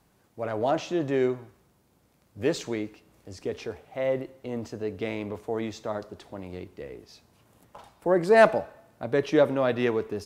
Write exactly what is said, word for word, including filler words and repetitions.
What I want you to do this week is get your head into the game before you start the twenty-eight days. For example, I bet you have no idea what this